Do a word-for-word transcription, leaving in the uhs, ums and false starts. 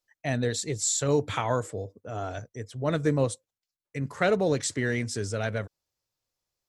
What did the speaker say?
And there's, it's so powerful. Uh, it's one of the most incredible experiences that I've ever